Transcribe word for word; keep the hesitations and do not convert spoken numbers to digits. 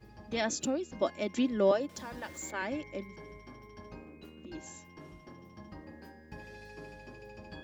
There are stories about Adrin Loi, Tan Lak Sai, and